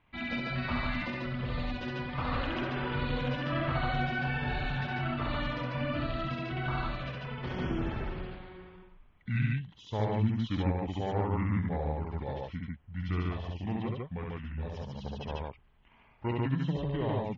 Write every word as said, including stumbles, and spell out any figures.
सार्वजनिक सेवा प्रसारण महामण्डल आर्थिक विजय हासिल प्रतिनिधि सभा के आज